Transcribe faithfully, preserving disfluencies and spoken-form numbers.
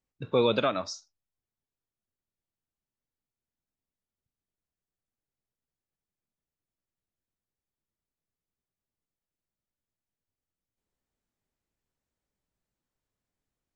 de Juego de Tronos.